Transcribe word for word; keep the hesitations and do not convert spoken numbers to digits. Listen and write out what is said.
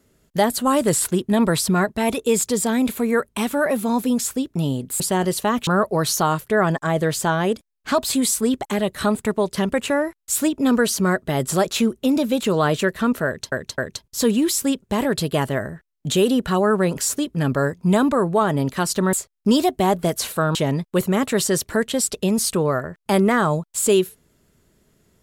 That's why the Sleep Number Smart Bed is designed for your ever-evolving sleep needs. Satisfaction or softer on either side helps you sleep at a comfortable temperature. Sleep Number Smart Beds let you individualize your comfort, so you sleep better together. J D Power ranks Sleep Number number one in customers. Need a bed that's firm with mattresses purchased in-store. And now, save